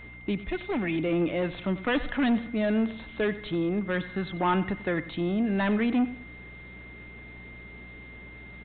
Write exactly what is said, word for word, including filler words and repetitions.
The epistle reading is from First Corinthians thirteen, verses one to thirteen, and I'm reading